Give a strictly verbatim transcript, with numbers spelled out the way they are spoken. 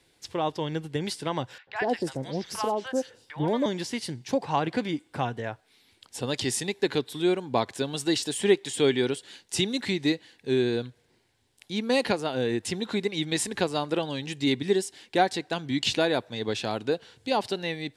sıfır altı oynadı demiştir ama gerçekten on sıfır altı Yoğun oyuncusu için çok harika bir K D A. Sana kesinlikle katılıyorum. Baktığımızda işte sürekli söylüyoruz. Team Liquid'i e, ivme kazan e, Team Liquid'in ivmesini kazandıran oyuncu diyebiliriz. Gerçekten büyük işler yapmayı başardı. Bir haftanın M V